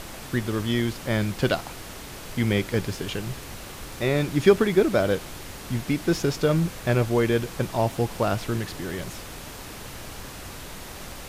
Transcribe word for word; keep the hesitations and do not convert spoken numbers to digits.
read the reviews, and ta-da, you make a decision. And you feel pretty good about it. You've beat the system and avoided an awful classroom experience.